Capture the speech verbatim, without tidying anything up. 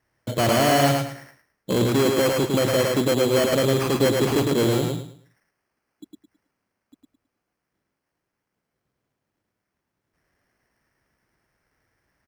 parar, ou se eu posso começar tudo a devagar para não fazer essa surpresa.